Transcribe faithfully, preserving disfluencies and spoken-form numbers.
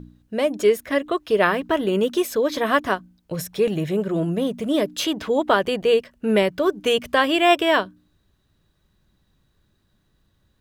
मैं जिस घर को किराए पर लेने की सोच रहा था, उसके लिविंग रूम में इतनी अच्छी धूप आती देख मैं तो देखता ही रह गया।